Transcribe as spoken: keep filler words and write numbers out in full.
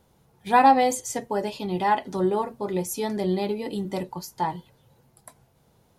Rara vez se puede generar dolor por lesión del nervio intercostal.